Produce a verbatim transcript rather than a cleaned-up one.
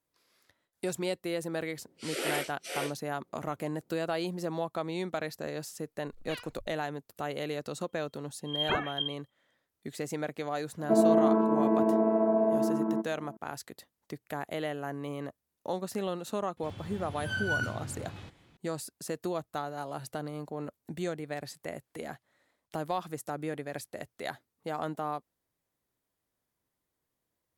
Jos miettii esimerkiksi nyt näitä tämmöisiä rakennettuja tai ihmisen muokkaamia ympäristöjä, joissa sitten jotkut eläimet tai eliöt on sopeutunut sinne elämään, niin yksi esimerkki vaan just nämä sorakuopat, joissa sitten törmäpääskyt tykkää elellä, niin onko silloin sorakuoppa hyvä vai huono asia, jos se tuottaa tällaista niin kuin biodiversiteettiä tai vahvistaa biodiversiteettiä ja antaa